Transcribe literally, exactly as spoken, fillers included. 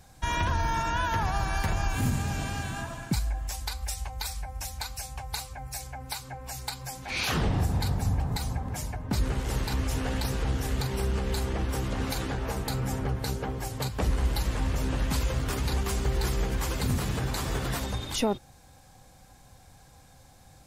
Черт.